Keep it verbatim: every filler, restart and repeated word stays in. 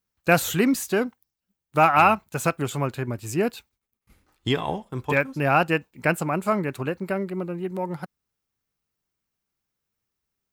Das Schlimmste war A, das hatten wir schon mal thematisiert. Hier auch im Podcast? Der, ja, der, ganz am Anfang, der Toilettengang, den man dann jeden Morgen hat.